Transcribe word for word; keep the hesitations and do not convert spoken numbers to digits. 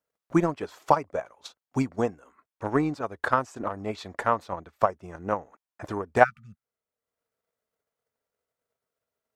We don't just fight battles, we win them. Marines are the constant our nation counts on to fight the unknown, and through adaptable